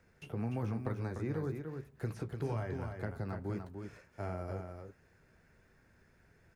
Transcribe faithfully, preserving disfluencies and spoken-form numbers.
что мы можем прогнозировать концептуально, как она будет